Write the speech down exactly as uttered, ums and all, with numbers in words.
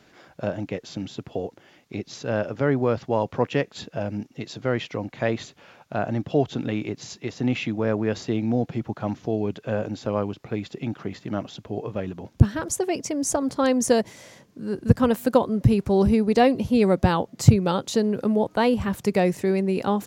uh, and get some support. It's uh, a very worthwhile project. Um, it's a very strong case, uh, and importantly, it's it's an issue where we are seeing more people come forward, uh, and so I was pleased to increase the amount of support available. Perhaps the victims sometimes are the, the kind of forgotten people who we don't hear about too much, and, and what they have to go through in the aftermath